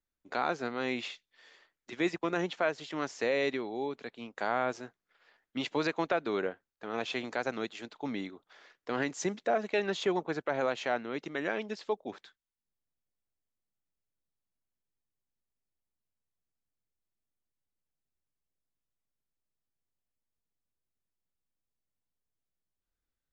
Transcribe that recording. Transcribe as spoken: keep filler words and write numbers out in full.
em casa, mas de vez em quando a gente vai assistir uma série ou outra aqui em casa. Minha esposa é contadora, então ela chega em casa à noite junto comigo. Então a gente sempre tá querendo assistir alguma coisa para relaxar à noite, e melhor ainda se for curto.